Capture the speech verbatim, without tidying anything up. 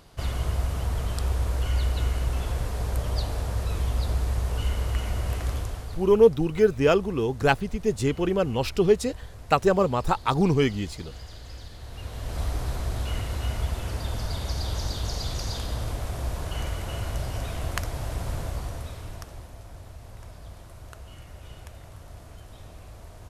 পুরনো দুর্গের দেয়ালগুলো গ্রাফিতিতে যে পরিমাণ নষ্ট হয়েছে তাতে আমার মাথা আগুন হয়ে গিয়েছিল।